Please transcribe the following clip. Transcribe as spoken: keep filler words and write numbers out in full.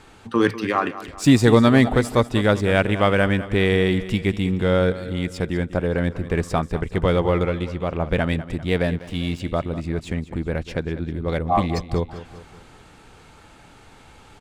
verticali. Sì, secondo me in quest'ottica se arriva veramente il ticketing eh, inizia a diventare veramente interessante, perché poi dopo allora lì si parla veramente di eventi, si parla di situazioni in cui per accedere tu devi pagare un biglietto.